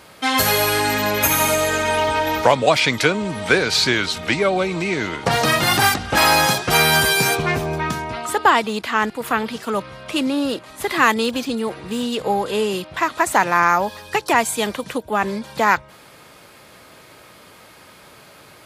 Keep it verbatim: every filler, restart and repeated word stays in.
From Washington, this is วี โอ เอ News. สบายดีทานผู้ฟังที่เคารพที่นี่สถานีวิทยุ วี โอ เอ ภาคภาษาลาวกระจายเสียงทุกๆวันจาก